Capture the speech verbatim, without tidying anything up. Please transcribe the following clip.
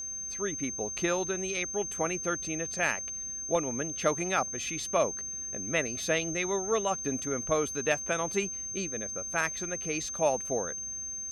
Three people killed in the April twenty thirteen attack, one woman choking up as she spoke, and many saying they were reluctant to impose the death penalty even if the facts in the case called for it.